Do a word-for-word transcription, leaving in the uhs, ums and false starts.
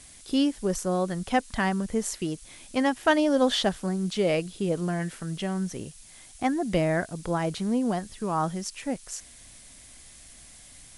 Keith whistled and kept time with his feet in a funny little shuffling jig he had learned from Jonesy, and the bear obligingly went through all his tricks.